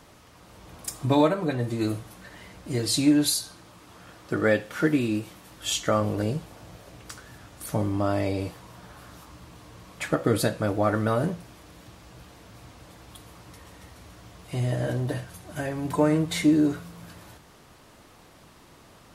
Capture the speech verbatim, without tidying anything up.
But what I'm going to do is use the red pretty strongly for my to represent my watermelon, and I'm going to